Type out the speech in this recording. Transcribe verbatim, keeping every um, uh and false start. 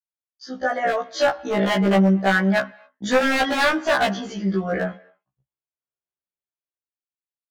Su tale roccia, il re della montagna, giurò alleanza ad Isildur.